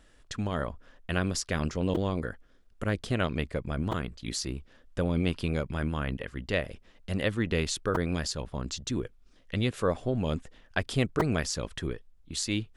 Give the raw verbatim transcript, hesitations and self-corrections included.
tomorrow, and I'm a scoundrel no longer. But I cannot make up my mind, you see, though I'm making up my mind every day, and every day spurring myself on to do it. And yet for a whole month, I can't bring myself to it, you see.